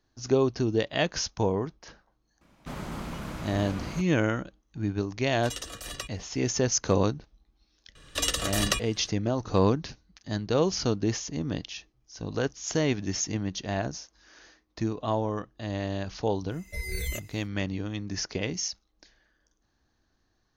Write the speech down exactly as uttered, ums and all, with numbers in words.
Let's go to the export, and here we will get a C S S code and H T M L code and also this image. So let's save this image as to our uh, folder, okay, menu in this case.